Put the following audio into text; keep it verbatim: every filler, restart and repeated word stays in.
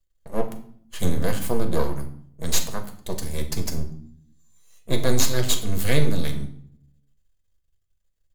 Rob ging weg van de doden en sprak tot de Hethieten: Ik ben slechts een vreemdeling